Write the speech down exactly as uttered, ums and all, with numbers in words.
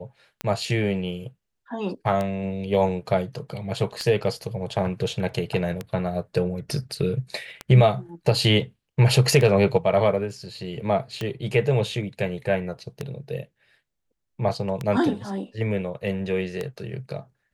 まあ、週にはい。さん、よんかいとか、まあ、食生活とかもちゃんとしなきゃいけないのかなって思いつつ、今、うん、私、まあ、食生活も結構バラバラですし、まあ、週、行けても週いっかい、にかいになっちゃってるので、まあ、その、なんはい、ていうんですか、はい。ジムのエンジョイ勢というか、